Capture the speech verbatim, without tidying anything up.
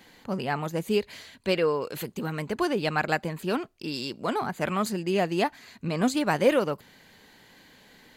podríamos decir, pero efectivamente puede llamar la atención y, bueno, hacernos el día a día menos llevadero, doctor.